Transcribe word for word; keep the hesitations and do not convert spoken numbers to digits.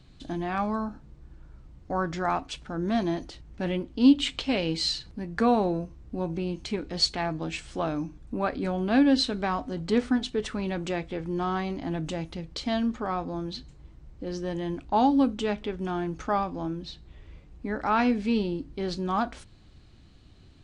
an hour or drops per minute, but in each case the goal will be to establish flow. What you'll notice about the difference between Objective nine and Objective ten problems is that in all Objective nine problems, your I V is not